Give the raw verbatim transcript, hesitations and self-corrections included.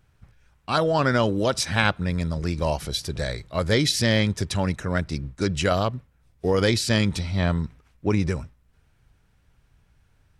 I want to know what's happening in the league office today. Are they saying to Tony Corrente, good job? Or are they saying to him, what are you doing?